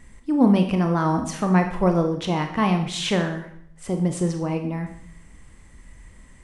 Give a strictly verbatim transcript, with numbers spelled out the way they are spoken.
"You will make an allowance for my poor little Jack, I am sure," said Missus Wagner.